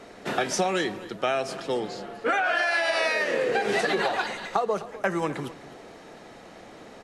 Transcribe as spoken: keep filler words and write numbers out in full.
I'm sorry, the bars are closed. Hooray! How about everyone comes...